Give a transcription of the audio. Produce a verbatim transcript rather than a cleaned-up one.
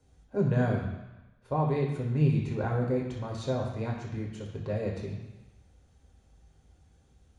Oh no, far be it from me to arrogate to myself the attributes of the deity.